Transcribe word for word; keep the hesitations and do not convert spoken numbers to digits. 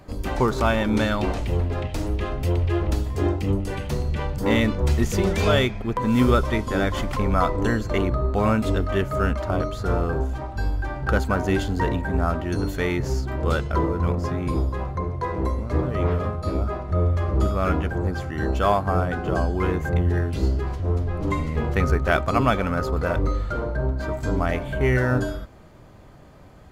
Of course, I am male. And it seems like with the new update that actually came out, there's a bunch of different types of customizations that you can now do to the face, but I really don't see. Well, there you go. Yeah. There's a lot of different things for your jaw height, jaw width, ears, and things like that, but I'm not gonna mess with that. So for my hair,